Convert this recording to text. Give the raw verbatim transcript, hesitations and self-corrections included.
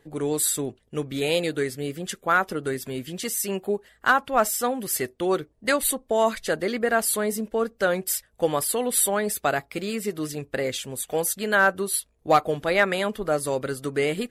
Grosso. No biênio dois mil e vinte e quatro a dois mil e vinte e cinco, a atuação do setor deu suporte a deliberações importantes, como as soluções para a crise dos empréstimos consignados, o acompanhamento das obras do B R